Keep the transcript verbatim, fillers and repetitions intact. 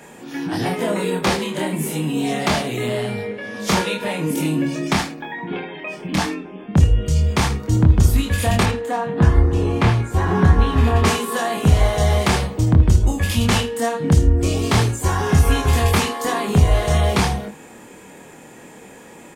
I like the way your body dancing, yeah, yeah. Surely painting. Sweet Anita, Anita, Anita, yeah, yeah. Ukinita, Nita, Sita, Sita, yeah, yeah.